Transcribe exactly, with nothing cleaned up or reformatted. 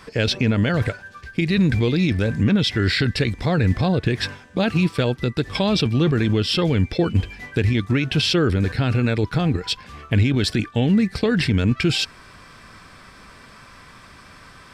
as in America. He didn't believe that ministers should take part in politics, but he felt that the cause of liberty was so important that he agreed to serve in the Continental Congress, and he was the only clergyman to serve.